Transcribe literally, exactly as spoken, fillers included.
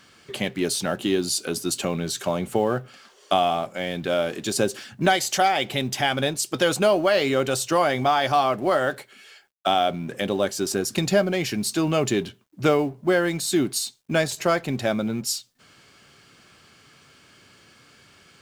It can't be as snarky as as this tone is calling for. Uh, and uh, it just says, "Nice try, contaminants, but there's no way you're destroying my hard work." Um, and Alexa says, "Contamination still noted, though wearing suits. Nice try, contaminants."